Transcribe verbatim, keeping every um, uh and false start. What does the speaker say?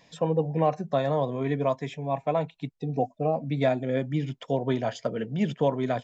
sonunda bugün artık dayanamadım. Öyle bir ateşim var falan ki gittim doktora, bir geldim eve bir torba ilaçla, böyle bir torba ilaç